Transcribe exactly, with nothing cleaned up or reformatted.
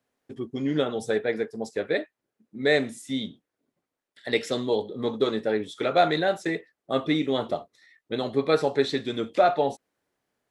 peu connu, là, on ne savait pas exactement ce qu'il y avait, même si Alexandre Mogdon est arrivé jusque là-bas, mais l'Inde, c'est un pays lointain. Maintenant, on ne peut pas s'empêcher de ne pas penser